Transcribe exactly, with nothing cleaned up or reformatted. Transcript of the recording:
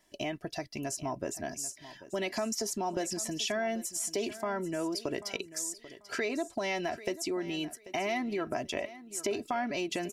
and protecting a small business. When it comes to small business insurance, State Farm knows what it takes. Create a plan that fits your needs and your budget. State Farm agents